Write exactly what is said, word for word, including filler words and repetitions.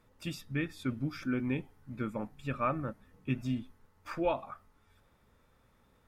Thisbé se bouche le nez devant Pyrame et dit: Pouah!